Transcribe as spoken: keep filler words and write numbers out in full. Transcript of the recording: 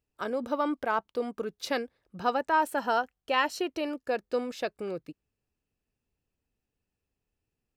अनुभवं प्राप्तुं पृच्छन् भवता सह कैश् इट् इन् कर्तुं शक्नोति।